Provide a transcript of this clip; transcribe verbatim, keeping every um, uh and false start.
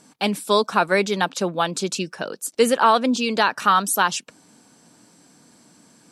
and full coverage in up to one to two coats. Visit olive and june dot com slash